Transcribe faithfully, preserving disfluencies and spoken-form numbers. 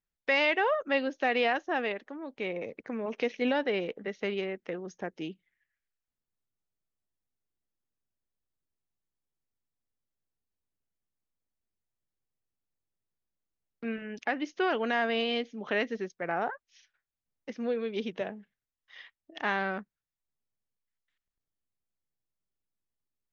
Pero me gustaría saber como que, como qué estilo de, de serie te gusta a ti. Mm, ¿has visto alguna vez Mujeres Desesperadas? Es muy, muy viejita. Ah,